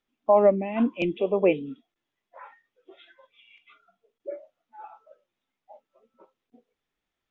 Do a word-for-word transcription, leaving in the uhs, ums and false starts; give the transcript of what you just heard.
or a man into the wind.